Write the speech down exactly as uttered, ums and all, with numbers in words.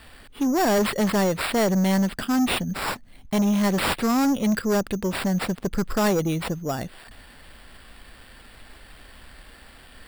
He was, as I have said, a man of conscience, and he had a strong, incorruptible sense of the proprieties of life.